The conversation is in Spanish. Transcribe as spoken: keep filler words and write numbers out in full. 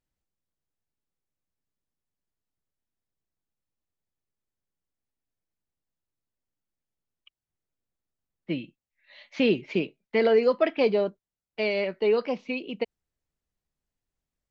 Sí, sí, sí. Te lo digo porque yo eh, te digo que sí y te